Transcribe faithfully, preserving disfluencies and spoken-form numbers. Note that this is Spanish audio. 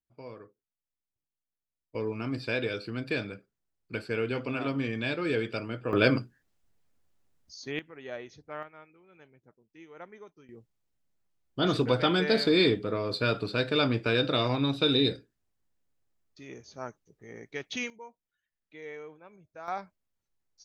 por, por una miseria, ¿sí me entiendes? Prefiero yo ponerlo en mi dinero y evitarme problemas. Sí, pero ya ahí se está ganando una enemistad contigo. ¿Era amigo tuyo? Bueno, supuestamente Simplemente, sí, pero o sea, tú sabes que la amistad y el trabajo no se liga. sí, exacto. Que, que chimbo, que una amistad